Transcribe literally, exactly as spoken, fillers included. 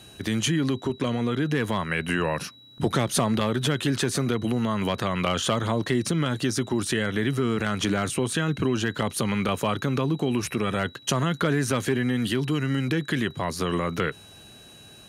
yedinci yılı kutlamaları devam ediyor. Bu kapsamda Arıcak ilçesinde bulunan vatandaşlar, halk eğitim merkezi kursiyerleri ve öğrenciler sosyal proje kapsamında farkındalık oluşturarak Çanakkale Zaferi'nin yıl dönümünde klip hazırladı.